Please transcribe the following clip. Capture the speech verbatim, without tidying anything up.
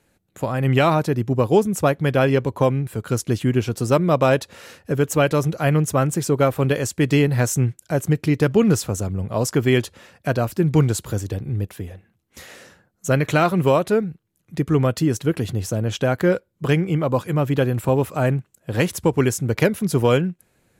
Vor einem Jahr hat er die Buber-Rosenzweig-Medaille bekommen für christlich-jüdische Zusammenarbeit. Er wird zweitausendeinundzwanzig sogar von der S P D in Hessen als Mitglied der Bundesversammlung ausgewählt. Er darf den Bundespräsidenten mitwählen. Seine klaren Worte, Diplomatie ist wirklich nicht seine Stärke, bringen ihm aber auch immer wieder den Vorwurf ein, Rechtspopulisten bekämpfen zu wollen.